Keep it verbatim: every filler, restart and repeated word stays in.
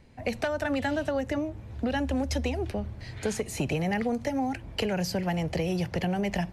He estado tramitando esta cuestión durante mucho tiempo. Entonces, si tienen algún temor, que lo resuelvan entre ellos, pero no me traspasen.